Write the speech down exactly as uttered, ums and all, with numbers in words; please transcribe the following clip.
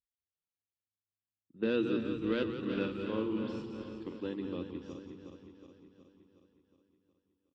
There's a thread from their phones complaining about me.